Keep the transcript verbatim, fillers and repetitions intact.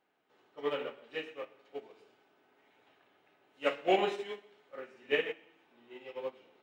коммунального хозяйства области. Я полностью разделяю мнение Волокжина.